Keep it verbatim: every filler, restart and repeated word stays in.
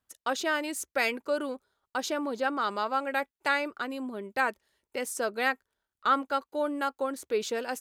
अशें आनी स्पेंड करूं अशें म्हज्या मामा वांगडा टायम आनी म्हणटात ते सगळ्यांक आमकां कोण ना कोण स्पेशल आसता